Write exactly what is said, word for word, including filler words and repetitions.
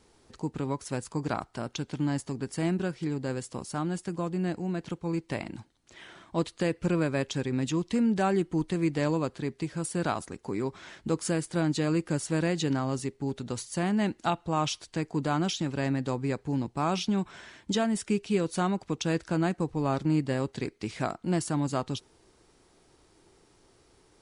Prvog svjetskog rata, četrnaestog decembra hiljadu devetsto osamnaeste. godine u Metropolitenu. Od te prve večeri, međutim, dalji putevi delova triptiha se razlikuju, dok sestra Anđelika sve ređe nalazi put do scene, a plašt tek u današnje vreme dobija punu pažnju, Đanis Kiki je od samog početka najpopularniji deo triptiha, ne samo zato što